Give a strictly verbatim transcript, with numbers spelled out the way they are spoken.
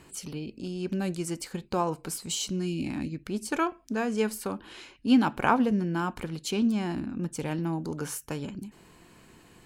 И многие из этих ритуалов посвящены Юпитеру, да, Зевсу, и направлены на привлечение материального благосостояния.